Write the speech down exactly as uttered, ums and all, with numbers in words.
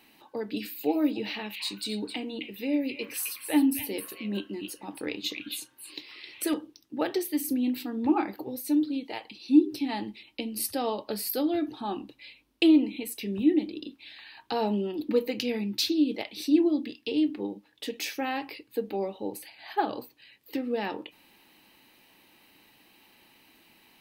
or before you have to do any very expensive maintenance operations. So what does this mean for Mark? Well, simply that he can install a solar pump in his community um, with the guarantee that he will be able to track the borehole's health throughout